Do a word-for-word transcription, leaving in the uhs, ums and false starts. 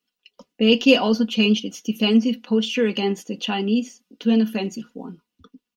Baekje also changed its defensive posture against the Chinese to an offensive one.